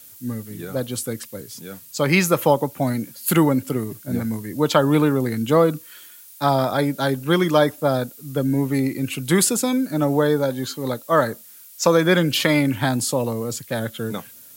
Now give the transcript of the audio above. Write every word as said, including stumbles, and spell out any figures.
movie yeah. that just takes place. Yeah. So he's the focal point through and through in yeah. the movie, which I really, really enjoyed. Uh, I, I really like that the movie introduces him in a way that you feel like, all right, so they didn't change Han Solo as a character. No.